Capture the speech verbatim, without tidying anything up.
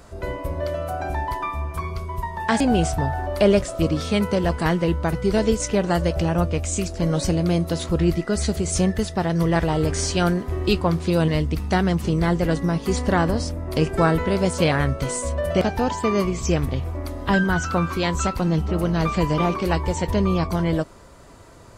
Asimismo, el exdirigente local del partido de izquierda declaró que existen los elementos jurídicos suficientes para anular la elección, y confió en el dictamen final de los magistrados, el cual prevé sea antes del catorce de diciembre. Hay más confianza con el Tribunal Federal que la que se tenía con el